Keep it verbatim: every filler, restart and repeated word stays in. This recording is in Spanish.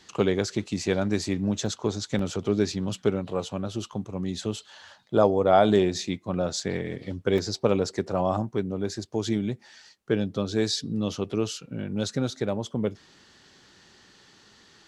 colegas que quisieran decir muchas cosas que nosotros decimos, pero en razón a sus compromisos laborales y con las eh, empresas para las que trabajan, pues no les es posible. Pero entonces nosotros, eh, no es que nos queramos convertir